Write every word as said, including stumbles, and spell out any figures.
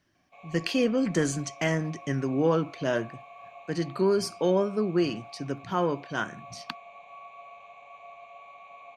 The cable doesn't end in the wall plug, but it goes all the way to the power plant.